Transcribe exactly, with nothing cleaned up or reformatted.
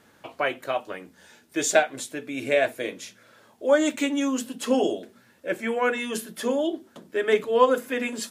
bike coupling. This happens to be half inch. Or you can use the tool. If you want to use the tool, they make all the fittings